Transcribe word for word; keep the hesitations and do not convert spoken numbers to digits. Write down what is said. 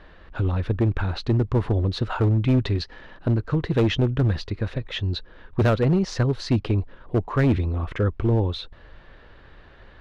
Her life had been passed in the performance of home duties and the cultivation of domestic affections, without any self-seeking or craving after applause.